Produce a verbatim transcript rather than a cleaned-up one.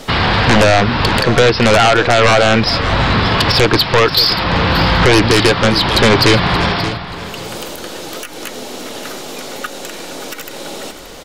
And um, comparison to the outer tie rod ends, circus ports, pretty big difference between the two.